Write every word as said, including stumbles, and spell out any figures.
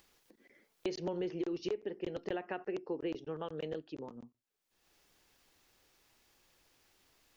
És molt més lleuger perquè no té la capa que cobreix normalment el quimono.